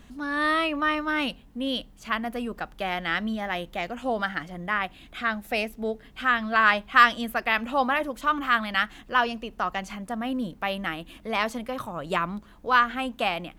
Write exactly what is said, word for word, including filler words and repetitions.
ไม่ไม่ไม่นี่ฉันน่าจะอยู่กับแกนะมีอะไรแกก็โทรมาหาฉันได้ทาง Facebook ทาง ไลน์ ทาง Instagram โทรมาได้ทุกช่องทางเลยนะเรายังติดต่อกันฉันจะไม่หนีไปไหนแล้วฉันก็ขอย้ำว่าให้แกเนี่ย